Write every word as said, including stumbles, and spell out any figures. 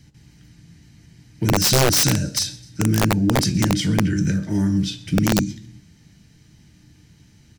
When the sun sets, the men will once again surrender their arms to me.